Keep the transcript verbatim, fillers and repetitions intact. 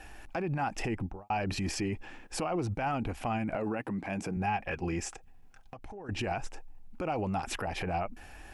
I did not take bribes, you see, so I was bound to find a recompense in that at least. A poor jest, but I will not scratch it out.